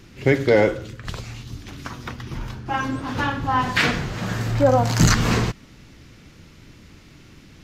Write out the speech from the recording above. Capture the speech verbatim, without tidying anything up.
Take that. I found plastic.